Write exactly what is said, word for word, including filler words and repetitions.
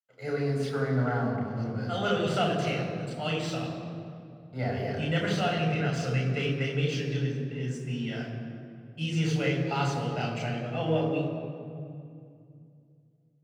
Aliens screwing around a little bit. A little you saw the tail, that's all you saw. Yeah, yeah. You never saw anything else, so they they they made sure to do it is the, uh, easiest way possible without trying to go, "Oh, well, we"